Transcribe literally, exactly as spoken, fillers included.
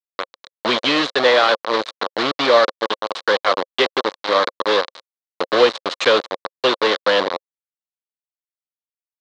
We used an A I voice to read the article to illustrate how ridiculous the article is. The voice was chosen completely at random.